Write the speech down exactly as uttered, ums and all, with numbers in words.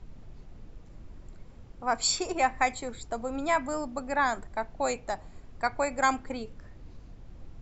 вообще я хочу чтобы у меня был бэкграунд какой то какой грамм крик